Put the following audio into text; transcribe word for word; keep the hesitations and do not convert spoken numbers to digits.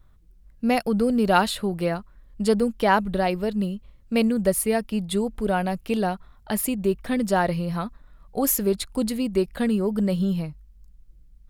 ਮੈਂ ਉਦੋਂ ਨਿਰਾਸ਼ ਹੋ ਗਿਆ ਜਦੋਂ ਕੈਬ ਡਰਾਈਵਰ ਨੇ ਮੈਨੂੰ ਦੱਸਿਆ ਕਿ ਜੋ ਪੁਰਾਣਾ ਕਿਲ੍ਹਾ ਅਸੀਂ ਦੇਖਣ ਜਾ ਰਹੇ ਹਾਂ, ਉਸ ਵਿੱਚ ਕੁੱਝ ਵੀ ਦੇਖਣ ਯੋਗ ਨਹੀਂ ਹੈ।